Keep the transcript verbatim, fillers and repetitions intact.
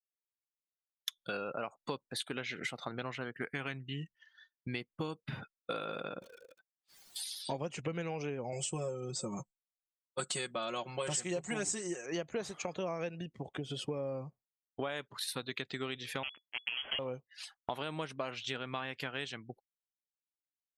Heu, alors pop, parce que là je je suis en train de mélanger avec le R and B, mais pop, heu En vrai, tu peux mélanger, en soi, euh, ça va. Ok, bah alors moi... Parce qu'il y a beaucoup... plus assez, il y a plus assez de chanteurs R and B pour que ce soit... Ouais, pour que ce soit deux catégories différentes. Ah ouais. En vrai, moi, je, bah, je dirais Mariah Carey, j'aime beaucoup.